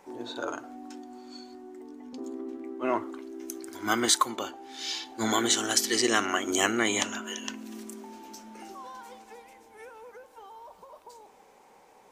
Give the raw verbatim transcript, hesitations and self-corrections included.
Ya saben. Bueno, no mames, compa. No mames, son las tres de la mañana y a la verga.